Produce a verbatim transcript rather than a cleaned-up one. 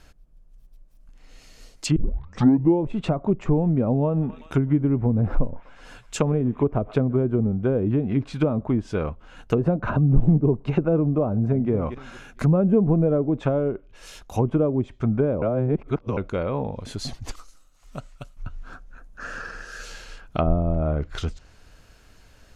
수도 없이 자꾸 좋은 명언 글귀들을 보내요. 처음에 읽고 답장도 해줬는데 이젠 읽지도 않고 있어요. 더 이상 감동도 깨달음도 안 생겨요. 그만 좀 보내라고 잘 거절하고 싶은데 아, 이거 어떨까요? 좋습니다. 아, 그렇죠.